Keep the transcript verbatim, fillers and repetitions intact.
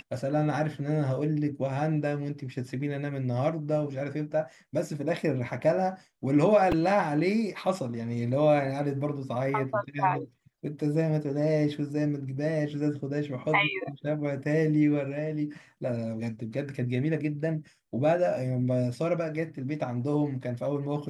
اصل انا عارف ان انا هقول لك وهندم وانت مش هتسيبيني انام النهارده ومش عارف ايه بتاع. بس في الاخر حكى لها، واللي هو قال لها عليه حصل، يعني اللي هو يعني قعدت برضه تعيط حصل فعلا. وتعمل، وانت ازاي ما تقولهاش وازاي ما تجيبهاش وازاي ما تاخدهاش في حضنك ايوه. مش عارف وريتها لي وريها لي. لا لا بجد بجد كانت جميله جدا. وبعد ما ساره بقى جت البيت عندهم، كان في اول موقف